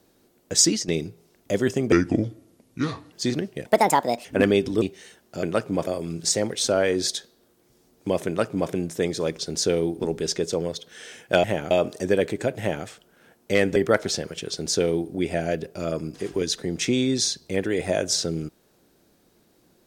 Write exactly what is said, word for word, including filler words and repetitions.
a seasoning, everything bagel. Yeah. Seasoning? Yeah. Put that on top of it. And I made little, uh, like um, sandwich-sized muffin, like muffin things, like, and so little biscuits almost, uh, half, um, and then I could cut in half, and they breakfast sandwiches. And so we had, um, it was cream cheese. Andrea had some